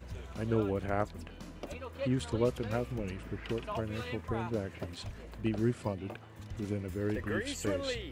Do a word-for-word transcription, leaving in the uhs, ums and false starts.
I know what happened. He used to let them have money for short financial transactions to be refunded within a very brief space.